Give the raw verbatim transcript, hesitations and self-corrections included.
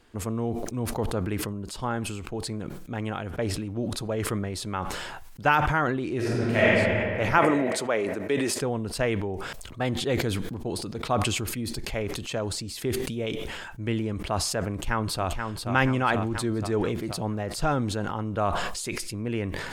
from North, Northcroft, I believe, from the Times, was reporting that Man United have basically walked away from Mason Mount. That apparently isn't the case. They haven't walked away. The bid is still on the table. Ben Jacobs reports that the club just refused to cave to Chelsea's fifty-eight million plus seven counter. counter Man United counter, will do a deal counter. if it's on their terms and under sixty million.